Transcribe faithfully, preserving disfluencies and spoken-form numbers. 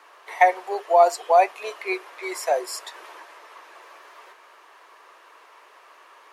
The handbook was widely criticized.